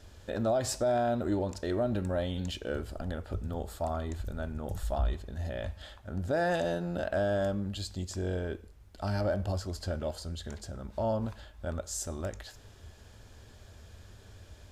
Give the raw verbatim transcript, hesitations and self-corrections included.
In the lifespan, we want a random range of, I'm going to put zero point five and then zero point five in here. And then um, just need to, I have M particles turned off, so I'm just going to turn them on. Then let's select